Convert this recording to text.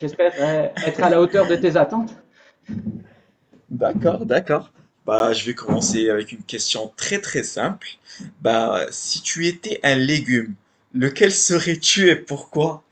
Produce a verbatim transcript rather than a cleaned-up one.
j'espère euh, être à la hauteur de tes attentes. D'accord, d'accord. Bah, je vais commencer avec une question très très simple. Bah, si tu étais un légume, lequel serais-tu et pourquoi?